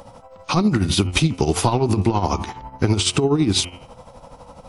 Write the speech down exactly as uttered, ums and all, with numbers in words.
Hundreds of people follow the blog, and the story is